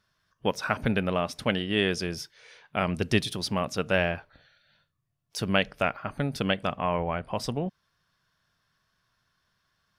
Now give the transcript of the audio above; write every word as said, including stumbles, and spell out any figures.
what's happened in the last twenty years is um, the digital smarts are there to make that happen, to make that R O I possible.